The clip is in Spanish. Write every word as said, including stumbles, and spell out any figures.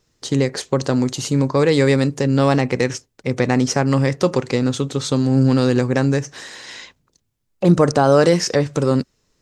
Chile exporta muchísimo cobre y obviamente no van a querer eh, penalizarnos esto porque nosotros somos uno de los grandes importadores, eh, perdón,